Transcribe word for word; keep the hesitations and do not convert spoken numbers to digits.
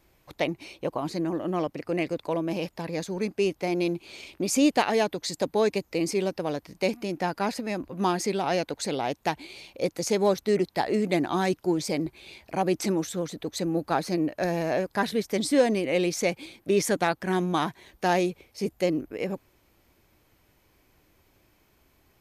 joka on se nolla pilkku neljäkymmentäkolme hehtaaria suurin piirtein, niin, niin siitä ajatuksesta poikettiin sillä tavalla, että tehtiin tämä kasvimaa sillä ajatuksella, että, että se voisi tyydyttää yhden aikuisen ravitsemussuosituksen mukaisen ö, kasvisten syönnin, eli se viisisataa grammaa tai sitten